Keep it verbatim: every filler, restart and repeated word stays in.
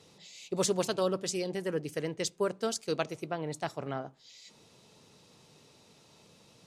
Y, por supuesto, a todos los presidentes de los diferentes puertos que hoy participan en esta jornada.